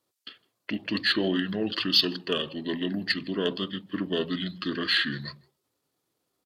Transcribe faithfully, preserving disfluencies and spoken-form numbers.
Tutto ciò è inoltre esaltato dalla luce dorata che pervade l'intera scena.